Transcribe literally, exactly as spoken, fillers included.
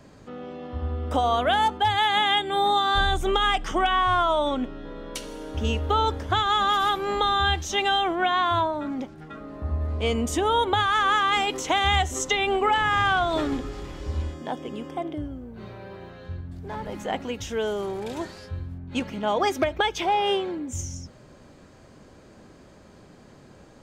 Korriban was my crown. People come marching around into my testing ground. Nothing you can do. Not exactly true. You can always break my chains.